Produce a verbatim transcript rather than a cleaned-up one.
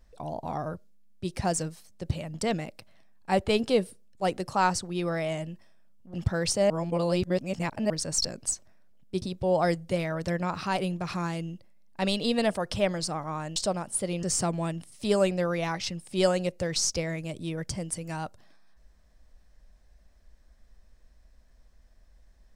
all are because of the pandemic. I think if, like, the class we were in, in person, resistance. People are there. They're not hiding behind, I mean, even if our cameras are on, still not sitting to someone, feeling their reaction, feeling if they're staring at you or tensing up.